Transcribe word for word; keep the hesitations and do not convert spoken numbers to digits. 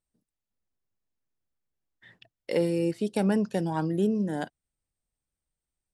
آآ في كمان كانوا عاملين